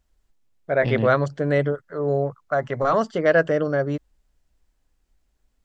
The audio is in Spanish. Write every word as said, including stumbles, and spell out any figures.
para que Ujú. podamos tener, uh, para que podamos llegar a tener una vida